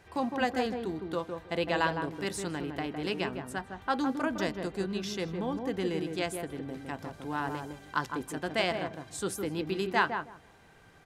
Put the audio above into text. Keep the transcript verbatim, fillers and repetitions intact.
Completa il tutto, regalando personalità ed eleganza ad un progetto che unisce molte delle richieste del mercato attuale: altezza da terra, sostenibilità,